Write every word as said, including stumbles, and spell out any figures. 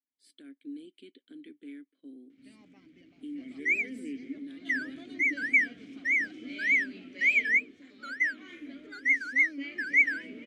stark naked under bare poles. In